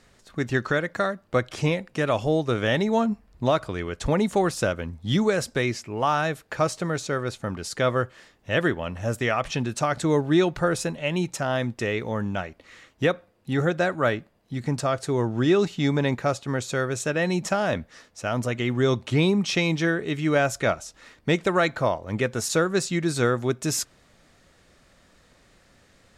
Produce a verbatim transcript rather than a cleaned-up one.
with your credit card, but can't get a hold of anyone? Luckily, with twenty-four seven U S-based live customer service from Discover, everyone has the option to talk to a real person anytime, day or night. Yep, you heard that right. You can talk to a real human in customer service at any time. Sounds like a real game changer if you ask us. Make the right call and get the service you deserve with Discover.